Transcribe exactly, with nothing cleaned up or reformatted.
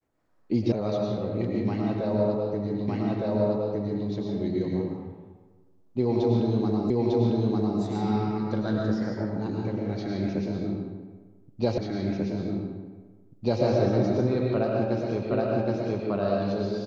Y ya va súper bien. Imagínate ahora teniendo, imagínate ahora teniendo un segundo idioma. Digo un segundo idioma, no, digo un segundo idioma, no, una internalización, una internacionalización. Ya se nacionalización. Ya se hace esto de prácticas, de prácticas que para ellos es